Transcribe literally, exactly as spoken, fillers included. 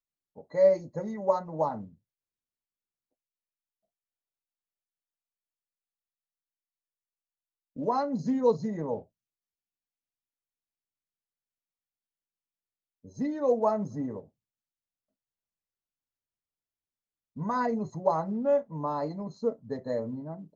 Okay, three one one. one zero zero. zero one zero. Minus one, minus determinant.